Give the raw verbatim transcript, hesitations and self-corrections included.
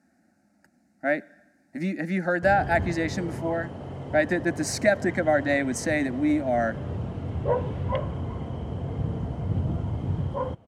Right? Have you, have you heard that accusation before? Right? That, that the skeptic of our day would say that we are